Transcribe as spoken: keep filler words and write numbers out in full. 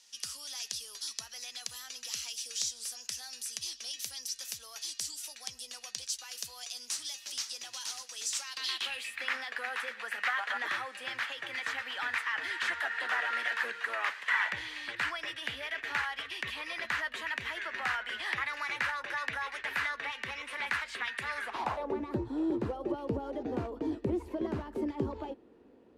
Cool like you, wobbling around in your high heel shoes. I'm clumsy, made friends with the floor. Two for one, you know a bitch by four. And two left feet, you know I always drop. First thing a girl did was a bop on the whole damn cake and the cherry on top. Shook up the bottom, made a good girl pop. You ain't even here to party. Ken in the club trying to pipe a Barbie. I don't wanna go, go, go with the flow back then until I touch my toes. I don't wanna roll, roll, roll the boat. Wrist full of rocks and I hope I